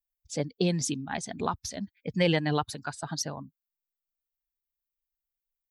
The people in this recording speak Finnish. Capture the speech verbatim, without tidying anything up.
sen ensimmäisen lapsen. Et neljännen lapsen kanssahan se on